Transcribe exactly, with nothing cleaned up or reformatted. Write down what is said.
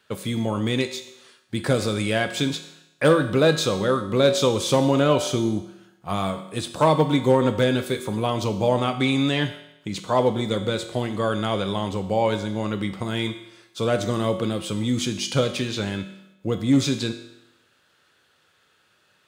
a few more minutes because of the absence. Eric Bledsoe. Eric Bledsoe is someone else who uh, is probably going to benefit from Lonzo Ball not being there. He's probably their best point guard now that Lonzo Ball isn't going to be playing. So that's going to open up some usage touches. And with usage, and